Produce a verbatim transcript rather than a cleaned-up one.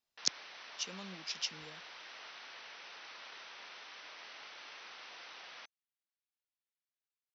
Чем он лучше, чем я?